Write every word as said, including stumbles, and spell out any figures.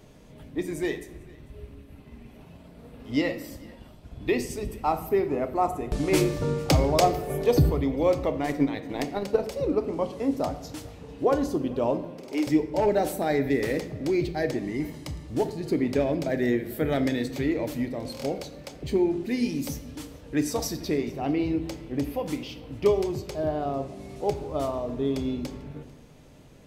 This is it. Yes. These seats are still there, plastic, made around just for the World Cup nineteen ninety-nine, and they're still looking much intact. What is to be done is the other side there, which I believe work needs to be done by the Federal Ministry of Youth and Sport to please resuscitate, I mean refurbish those uh, op, uh, the